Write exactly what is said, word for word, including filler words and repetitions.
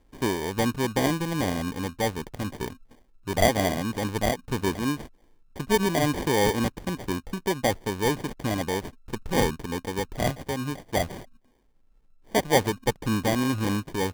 cruel than to abandon a man in a desert country, without arms and without provisions, to put him on shore in a country peopled by ferocious cannibals prepared to make a repast on his flesh. What was it but condemning him to a